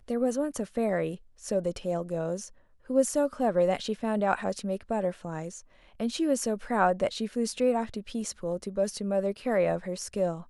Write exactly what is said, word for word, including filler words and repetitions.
There was once a fairy, so the tale goes, who was so clever that she found out how to make butterflies, and she was so proud that she flew straight off to Peacepool to boast to Mother Carey of her skill.